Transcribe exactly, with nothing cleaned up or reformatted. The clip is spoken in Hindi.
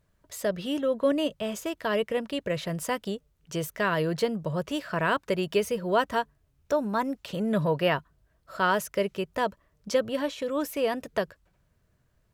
सभी लोगों ने ऐसे कार्यक्रम की प्रशंसा की जिसका आयोजन बहुत ही खराब तरीके से हुआ था तो मन खिन्न हो गया, खास करके तब जब यह शुरू से अंत तक